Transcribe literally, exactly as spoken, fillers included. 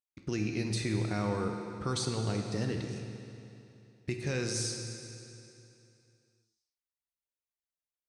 deeply into our personal identity, because